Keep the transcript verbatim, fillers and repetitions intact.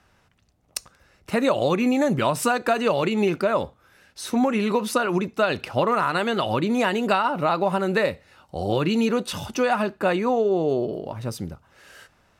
테디, 어린이는 몇 살까지 어린이일까요? 스물일곱 살 우리 딸 결혼 안 하면 어린이 아닌가? 라고 하는데 어린이로 쳐줘야 할까요? 하셨습니다.